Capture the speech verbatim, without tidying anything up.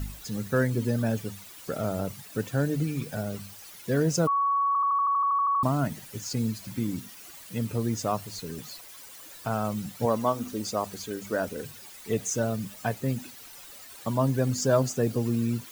and referring to them as uh, fraternity, uh, there is a mind, it seems to be, in police officers, um, or among police officers, rather. It's, um, I think, among themselves, they believe